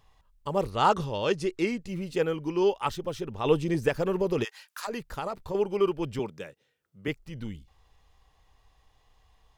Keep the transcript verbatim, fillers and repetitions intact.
আমার রাগ হয় যে এই টিভি চ্যানেলগুলো আশেপাশের ভালো জিনিস দেখানোর বদলে খালি খারাপ খবরগুলোর ওপর জোর দেয়। ব্যক্তি দুই